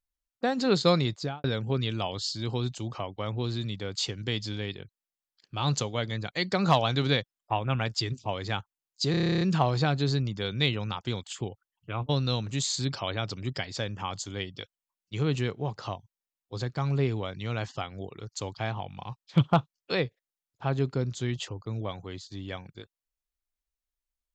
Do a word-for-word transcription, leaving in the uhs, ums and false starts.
但这个时候你的家人或你的老师或是主考官或是你的前辈之类的马上走过来跟你讲，诶，刚考完对不对？好，那我们来检讨一下检讨一下就是你的内容哪边有错，然后呢我们去思考一下怎么去改善它之类的。你会不会觉得哇靠，我才刚累完你又来烦我了，走开好吗？对，它就跟追求跟挽回是一样的。